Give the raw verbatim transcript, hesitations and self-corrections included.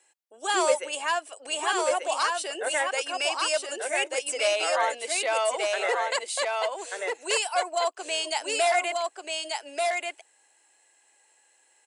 Well, we have we have well, a couple options okay. that you may be able to trade with today on the show. Today on the show, we are welcoming we Meredith. Are welcoming Meredith.